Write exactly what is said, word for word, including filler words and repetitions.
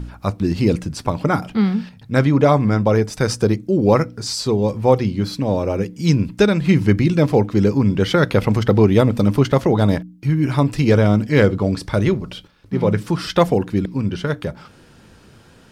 att bli heltidspensionär. Mm. När vi gjorde användbarhetstester i år så var det ju snarare inte den huvudbilden folk ville undersöka från första början, utan den första frågan är hur hanterar jag en övergångsperiod? Det var det första folk ville undersöka.